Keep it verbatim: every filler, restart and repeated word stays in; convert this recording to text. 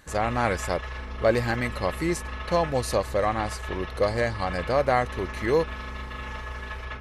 نظر نرسد، ولی همین کافی است تا مسافران از فرودگاه هاندا در توکیو